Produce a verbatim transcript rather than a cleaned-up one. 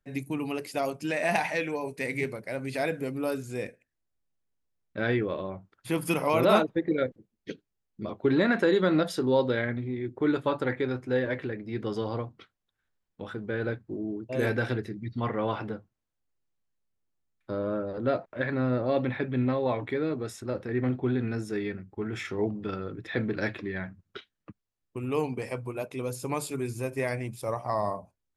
دي كله مالكش دعوه، تلاقيها حلوه وتعجبك، انا مش عارف بيعملوها ازاي. ايوه اه. شفت الحوار فلا ده؟ على فكره، ما كلنا تقريبا نفس الوضع يعني، كل فتره كده تلاقي اكله جديده ظاهره، واخد بالك، وتلاقيها ايوه. دخلت البيت مره واحده. فلا احنا اه بنحب ننوع وكده، بس لا تقريبا كل الناس زينا، كل الشعوب آه، بتحب الاكل يعني. كلهم بيحبوا الاكل، بس مصر بالذات يعني بصراحه